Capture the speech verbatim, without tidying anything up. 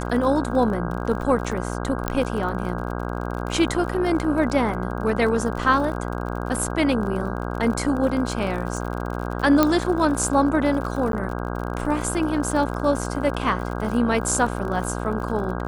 an old woman, the portress, took pity on him. She took him into her den, where there was a pallet, a spinning wheel, and two wooden chairs, and the little one slumbered in a corner, pressing himself close to the cat that he might suffer less from cold.